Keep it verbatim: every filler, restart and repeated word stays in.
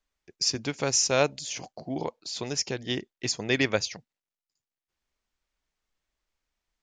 Ces deux façades sur cour, son escalier et son élévation.